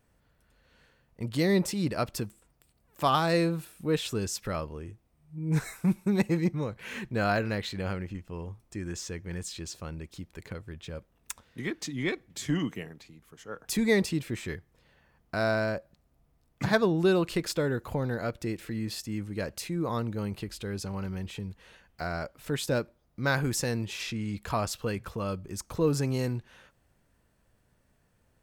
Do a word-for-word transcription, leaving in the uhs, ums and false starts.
And guaranteed up to five wish lists, probably. Maybe more. No, I don't actually know how many people do this segment. It's just fun to keep the coverage up. You get two, you get two guaranteed for sure. Two guaranteed for sure. Uh, I have a little Kickstarter corner update for you, Steve. We got two ongoing Kickstarters I want to mention. Uh, first up, Mahu Senshi Cosplay Club is closing in.